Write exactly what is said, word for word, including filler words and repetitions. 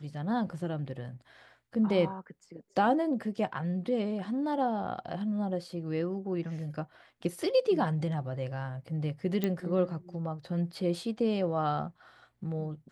이잖아, 그 사람들은. 근데 아, 그치, 그치. 나는 그게 안 돼. 한 나라, 한 나라씩 외우고 이런 게, 그러니까 이게 쓰리디가 안 음, 되나 봐, 내가. 근데 그들은 그걸 갖고 음, 막 전체 시대와 뭐 음.